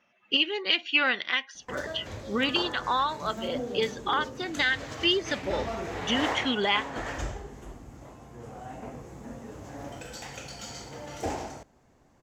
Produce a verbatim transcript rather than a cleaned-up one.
Even if you're an expert, reading all of it is often not feasible due to lack of